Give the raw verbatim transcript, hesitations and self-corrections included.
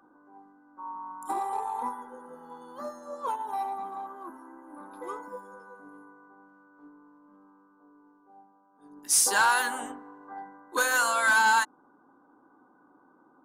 The sun will rise.